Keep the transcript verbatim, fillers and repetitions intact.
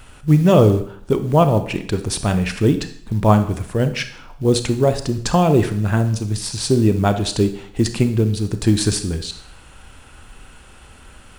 We know that one object of the Spanish fleet, combined with the French, was to wrest entirely from the hands of His Sicilian Majesty his kingdoms of the Two Sicilies.